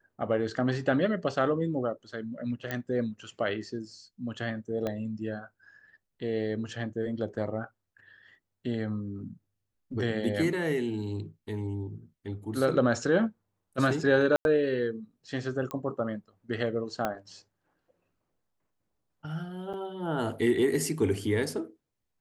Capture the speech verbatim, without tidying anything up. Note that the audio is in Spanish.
a varios cambios. Y también me pasaba lo mismo, ¿verdad? Pues hay, hay mucha gente de muchos países, mucha gente de la India, eh, mucha gente de Inglaterra. em, Bueno, ¿de qué de era el, el, el la, la curso? maestría, la ¿Sí? maestría era de ciencias del comportamiento, behavioral science. Ah, ¿e- e- ¿es, psicología eso?